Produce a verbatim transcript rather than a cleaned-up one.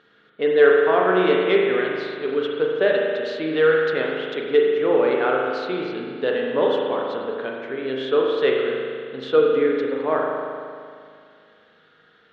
In their poverty and ignorance, it was pathetic to see their attempts to get joy out of the season that in most parts of the country is so sacred and so dear to the heart.